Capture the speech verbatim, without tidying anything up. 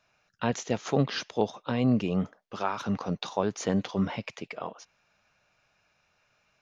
Als der Funkspruch einging, brach im Kontrollzentrum Hektik aus.